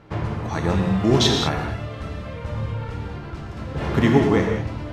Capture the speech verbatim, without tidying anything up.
과연 무엇일까요? 그리고 왜